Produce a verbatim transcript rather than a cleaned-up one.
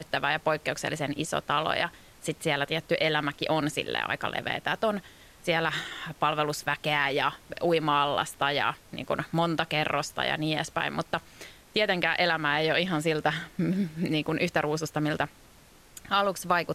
ja poikkeuksellisen iso talo ja sitten siellä tietty elämäkin on silleen aika leveätä, että on siellä palvelusväkeä ja uima-allasta ja niin kuin monta kerrosta ja niin edespäin, mutta tietenkään elämä ei ole ihan siltä niin kuin yhtä ruususta, miltä aluksi vaikuttaa.